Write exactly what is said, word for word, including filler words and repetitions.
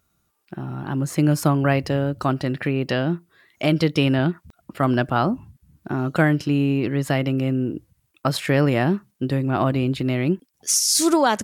Uh, I'm a singer songwriter, content creator, entertainer from Nepal, uh, currently residing in Australia, doing my audio engineering. सुरुवात